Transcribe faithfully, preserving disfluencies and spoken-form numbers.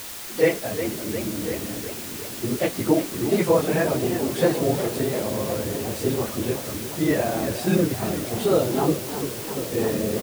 dag er længe og længe og længe og længe. Det er en rigtig god idé for os at have, og det er en salgsmotor til at sælge vores koncepter. Vi er, siden vi har introduceret navn,